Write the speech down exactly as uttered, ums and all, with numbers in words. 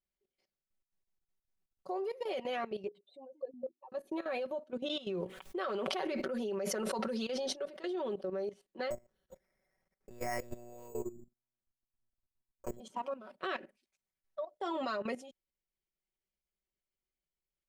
Conviver, né, amiga? Tinha umas coisas que eu ficava assim, ah, eu vou pro Rio. Não, eu não quero ir pro Rio, mas se eu não for pro Rio, a gente não fica junto, mas, né? E aí, a gente tava mal. Ah, não tão mal, mas a gente